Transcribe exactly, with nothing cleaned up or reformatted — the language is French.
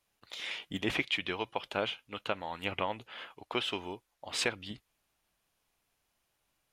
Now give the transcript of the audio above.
Il effectue des reportages notamment en Irlande, au Kosovo, en Serbie.